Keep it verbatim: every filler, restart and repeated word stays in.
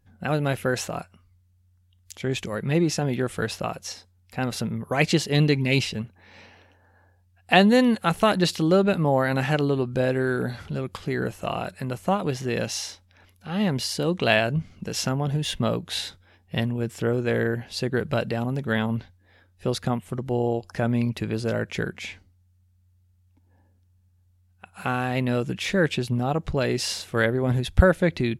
That was my first thought. True story. Maybe some of your first thoughts. Kind of some righteous indignation. And then I thought just a little bit more, and I had a little better, a little clearer thought. And the thought was this: I am so glad that someone who smokes and would throw their cigarette butt down on the ground feels comfortable coming to visit our church. I know the church is not a place for everyone who's perfect, who